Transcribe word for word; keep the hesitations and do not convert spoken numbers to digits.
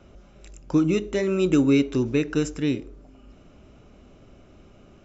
Could YOU Tell Me The Way to Baker Street